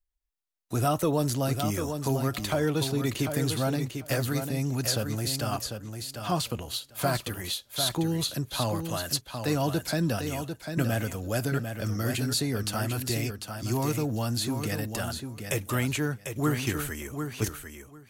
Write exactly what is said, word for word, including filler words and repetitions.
Without the ones like Without you, ones who like work you, tirelessly who work to keep tirelessly things running, keep things everything running, would suddenly everything stop. Would suddenly stop. Hospitals, factories, factories, schools, and power schools plants, and power they all plants. depend on they you. Depend no matter on the weather, no emergency, weather, or time of day, time you're of day, the ones who get it done. At Grainger, we're here for you. We're here for you.